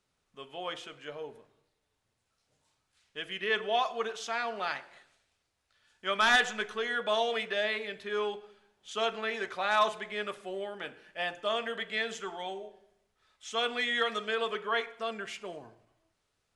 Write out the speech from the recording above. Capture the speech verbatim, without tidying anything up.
the voice of Jehovah? If you did, what would it sound like? You know, imagine a clear, balmy day until suddenly the clouds begin to form and, and thunder begins to roll. Suddenly you're in the middle of a great thunderstorm.